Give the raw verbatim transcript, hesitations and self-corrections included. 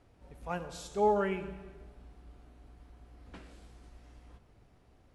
a final story.